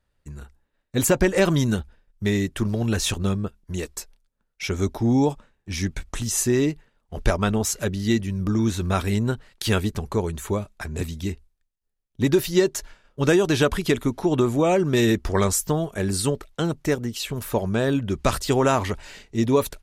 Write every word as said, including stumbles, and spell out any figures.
Elle s'appelle Hermine, mais tout le monde la surnomme Miette. Cheveux courts, jupe plissée, en permanence habillée d'une blouse marine qui invite encore une fois à naviguer. Les deux fillettes ont d'ailleurs déjà pris quelques cours de voile, mais pour l'instant, elles ont interdiction formelle de partir au large et doivent